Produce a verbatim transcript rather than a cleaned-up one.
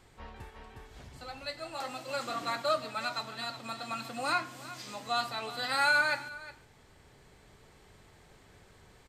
Assalamualaikum warahmatullahi wabarakatuh. Gimana kabarnya teman-teman semua? Semoga selalu sehat.